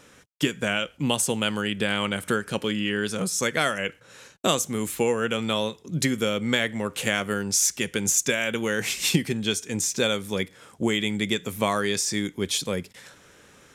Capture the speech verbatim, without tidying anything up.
get that muscle memory down after a couple of years. I was just like, all right, I'll just move forward and I'll do the Magmoor Cavern skip instead, where you can just, instead of like waiting to get the Varia suit, which like